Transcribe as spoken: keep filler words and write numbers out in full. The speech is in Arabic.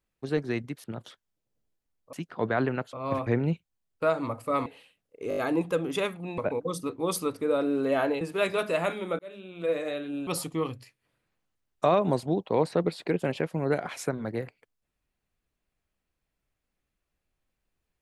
نموذج زي الديبس نفسه، سيك هو بيعلم نفسه، أنت اه، فاهمني؟ فاهمك فاهمك. يعني انت شايف انك وصلت وصلت كده ال- يعني بالنسبه لك دلوقتي اهم مجال السكيورتي. اه مظبوط، هو السايبر سيكيورتي انا شايف انه ده احسن مجال.